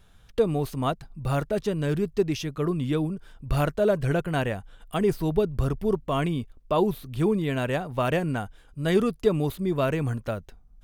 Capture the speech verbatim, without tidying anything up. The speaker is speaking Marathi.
ट मोसमात भारताच्या नैऋत्य दिशेकडून येऊन भारताला धडकणाऱ्या आणि सोबत भरपूर पाणी पाऊस घेऊन येणाऱ्या वाऱ्यांना नैऋत्य मोसमी वारे म्हणतात.